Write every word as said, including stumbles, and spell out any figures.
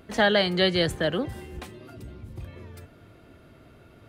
చాలా ఎంజాయ్ చేస్తారు.